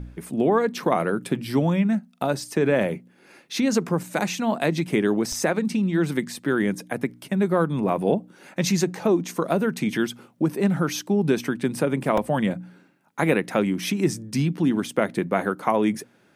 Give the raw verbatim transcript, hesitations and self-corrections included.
Laura Trotter to join us today. She is a professional educator with seventeen years of experience at the kindergarten level, and she's a coach for other teachers within her school district in Southern California. I got to tell you, she is deeply respected by her colleagues.